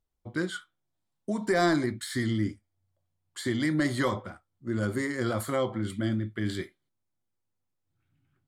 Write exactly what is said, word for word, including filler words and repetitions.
ούτε άλλοι ψηλοί. Ψηλοί με γιώτα, δηλαδή ελαφρά οπλισμένοι πεζοί.